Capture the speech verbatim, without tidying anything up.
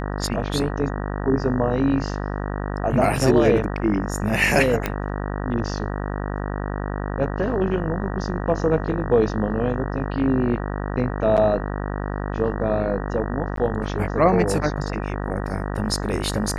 Sim, acho que sim. Não tem coisa mais brasileira do que isso, né? É, isso. Até hoje eu nunca consegui passar daquele boss, mano. Eu ainda tenho que tentar jogar de alguma forma. Mas provavelmente você vai conseguir, pô. Tá? Estamos, estamos